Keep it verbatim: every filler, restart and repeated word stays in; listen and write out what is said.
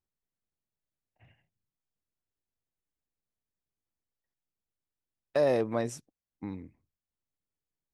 É, mas. hum,